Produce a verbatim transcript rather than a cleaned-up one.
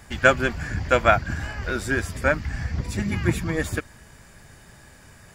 i dobrym towarzystwem. Chcielibyśmy jeszcze